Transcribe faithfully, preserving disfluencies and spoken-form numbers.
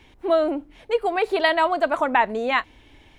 มึงนี่กูไม่คิดแล้วนะว่ามึงจะเป็นคนแบบนี้อ่ะ